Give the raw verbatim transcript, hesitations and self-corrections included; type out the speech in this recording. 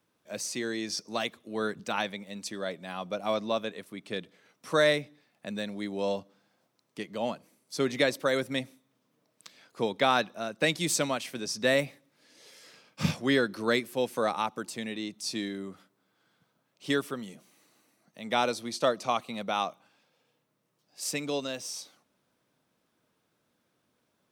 a series like we're diving into right now, but I would love it if we could pray, and then we will get going. So would you guys pray with me? Cool. God, uh, thank you so much for this day. We are grateful for an opportunity to hear from you. And God, as we start talking about singleness,